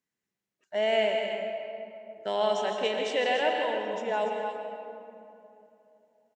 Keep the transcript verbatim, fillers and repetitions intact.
É. Nossa, aquele cheiro era bom, de álcool.